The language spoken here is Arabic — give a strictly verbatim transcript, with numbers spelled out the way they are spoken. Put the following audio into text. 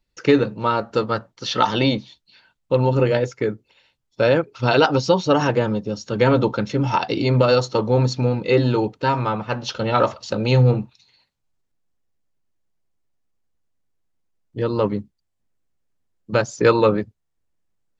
كده ما ت- ما تشرحليش. هو المخرج عايز كده. فاهم؟ فلا بس هو بصراحه جامد يا اسطى، جامد. وكان في محققين بقى يا اسطى جم اسمهم ال وبتاع، ما ما حدش كان يعرف اساميهم. يلا بينا. بس يلا بينا.